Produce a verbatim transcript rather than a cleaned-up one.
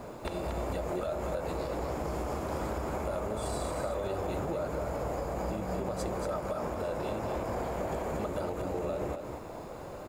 di Japura tadinya. Terus kalau yang di luar itu masih bersabar dari Medang Gemulan.